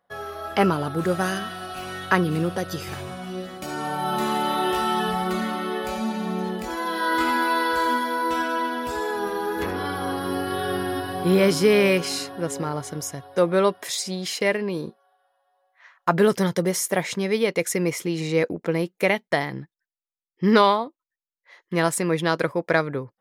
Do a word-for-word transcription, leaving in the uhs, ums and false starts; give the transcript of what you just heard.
Ema Labudová, Ani minuta ticha. Ježiš, zasmála jsem se, to bylo příšerný. A bylo to na tobě strašně vidět, jak si myslíš, že je úplnej kretén. No, měla si možná trochu pravdu.